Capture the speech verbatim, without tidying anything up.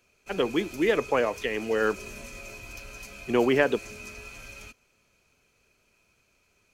I know we we had a playoff game where, you know, we had to